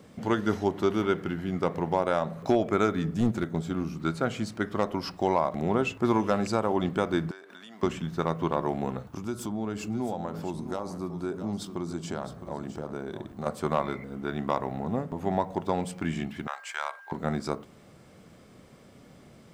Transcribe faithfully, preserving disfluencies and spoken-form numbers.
Proiect de hotărâre privind aprobarea cooperării dintre Consiliul Județean și Inspectoratul Școlar Mureș pentru organizarea Olimpiadei de Limbă și Literatura Română. Județul Mureș nu a mai fost gazdă de unsprezece ani la Olimpiade Naționale de Limba Română. Vom acorda un sprijin financiar organizat